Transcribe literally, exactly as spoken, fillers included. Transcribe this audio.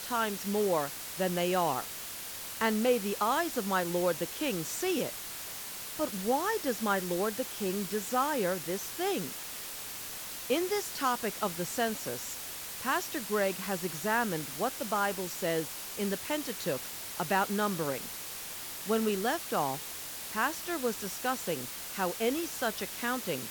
times more than they are. And may the eyes of my lord the king see it. But why does my lord the king desire this thing? In this topic of the census, Pastor Greg has examined what the Bible says in the Pentateuch about numbering. When we left off, Pastor was discussing how any such accounting